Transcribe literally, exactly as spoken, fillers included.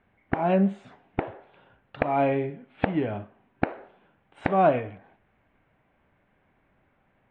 eins, drei, vier, zwei.